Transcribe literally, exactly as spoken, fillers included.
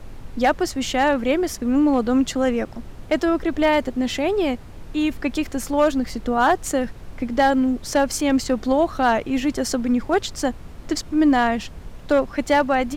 я посвящаю время своему молодому человеку. Это укрепляет отношения, и в каких-то сложных ситуациях, когда ну совсем все плохо и жить особо не хочется, ты вспоминаешь, что хотя бы один